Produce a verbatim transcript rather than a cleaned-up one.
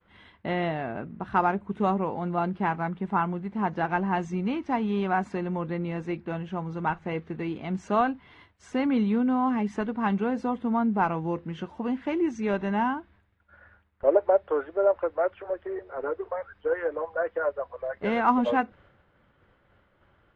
خبر کوتاه رو عنوان کردم که فرمودید حداقل هزینه تهیه وسایل مورد نیاز یک دانش آموز مقطع ابتدایی امسال سه میلیون و هشتصد و پنجاه هزار تومان برآورد میشه. خب این خیلی زیاده نه؟ حالا بعد توضیح بدم خدمت شما که این عدد رو من جای اعلام نکردم. حالا آها شاید